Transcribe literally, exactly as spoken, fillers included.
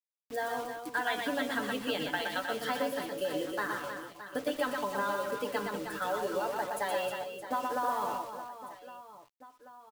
แล้วอะไรที่มันทำให้เปลี่ยนไปคะคนไข้ได้สังเกตหรือเปล่าพฤติกรรมของเราพฤติกรรมของเขาหรือว่าปัจจัยรอบๆ